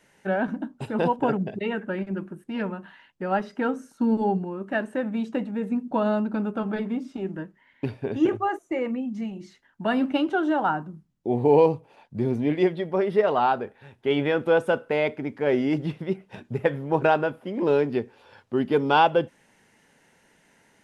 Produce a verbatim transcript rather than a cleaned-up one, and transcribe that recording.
Se eu for pôr um preto ainda por cima, eu acho que eu sumo. Eu quero ser vista de vez em quando, quando eu estou bem vestida. E você, me diz, banho quente ou gelado? Oh, Deus me livre de banho gelado. Quem inventou essa técnica aí deve, deve morar na Finlândia, porque nada